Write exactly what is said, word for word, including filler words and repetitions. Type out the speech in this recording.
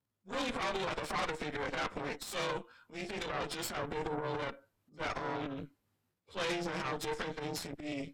really probably like a father figure at that point. So when you think about just how big a role that, that um, plays and how different things can be